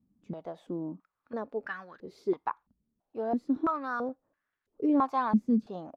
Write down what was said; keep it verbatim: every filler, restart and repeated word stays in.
觉得说那不干我的事吧。有的时候呢，遇到这样的事情，